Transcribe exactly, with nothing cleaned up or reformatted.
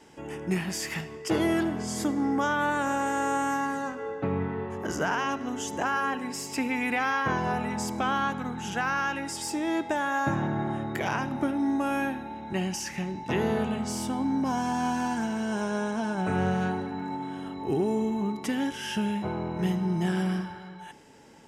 Не сходили с ума, заблуждались, терялись, погружались в себя. Как бы мы не сходили с ума, удержи меня.